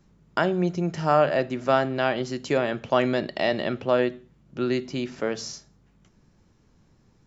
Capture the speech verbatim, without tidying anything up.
I'm meeting Tal at Devan Nair Institute of Employment and Employability first